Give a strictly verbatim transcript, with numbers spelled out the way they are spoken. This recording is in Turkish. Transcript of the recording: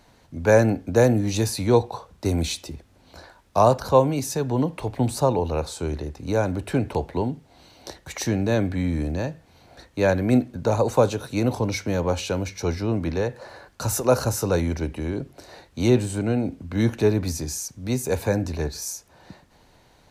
benden yücesi yok demişti. Ad kavmi ise bunu toplumsal olarak söyledi. Yani bütün toplum küçüğünden büyüğüne, yani min, daha ufacık yeni konuşmaya başlamış çocuğun bile kasıla kasıla yürüdüğü, yeryüzünün büyükleri biziz, biz efendileriz.